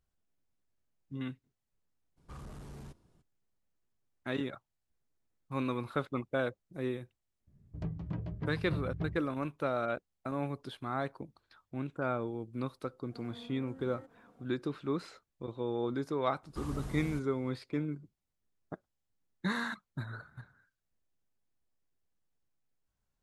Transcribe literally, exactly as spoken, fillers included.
مم. ايوه، كنا بنخاف بنخاف، ايوه. فاكر فاكر لما انت، انا ما كنتش معاكم، وانت وابن اختك كنتوا ماشيين وكده، ولقيتوا فلوس، ولقيتوا وقعدتوا تقولوا ده كنز ومش كنز.